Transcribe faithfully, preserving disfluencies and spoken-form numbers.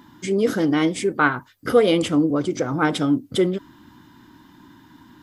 就是你很难去把科研成果去转化成真正